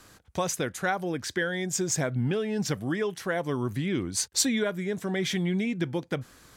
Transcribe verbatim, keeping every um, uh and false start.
Plus, their travel experiences have millions of real traveler reviews, so you have the information you need to book the